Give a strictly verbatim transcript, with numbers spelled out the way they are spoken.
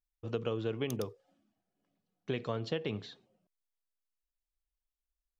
the browser window. Click on Settings.